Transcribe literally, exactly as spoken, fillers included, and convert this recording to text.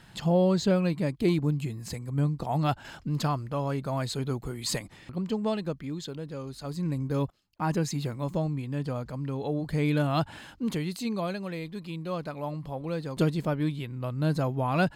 磋商呢嘅基本完成咁樣講啊，咁差唔多可以講係水到渠成。咁中方呢個表述呢，就首先令到亞洲市場嗰方面呢，就係感到 O K 啦嚇。咁除此之外呢，我哋亦都見到啊特朗普呢，就再次發表言論呢，就話呢